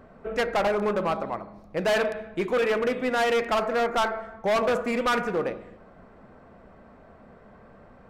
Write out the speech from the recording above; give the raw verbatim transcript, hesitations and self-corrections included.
ഒറ്റ ഘടകം കൊണ്ട് മാത്രമാണ്. എന്തായാലും ഇക്കുറി രമണി പി നായരെ കളത്തിലിറക്കാൻ കോൺഗ്രസ് തീരുമാനിച്ചതോടെ